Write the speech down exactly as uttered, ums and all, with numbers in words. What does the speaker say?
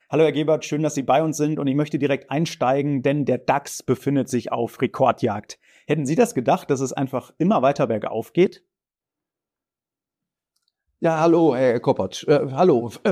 Hallo Herr Gebert, schön, dass Sie bei uns sind und ich möchte direkt einsteigen, denn der DAX befindet sich auf Rekordjagd. Hätten Sie das gedacht, dass es einfach immer weiter bergauf geht? Ja, hallo Herr Koppert. Äh, hallo.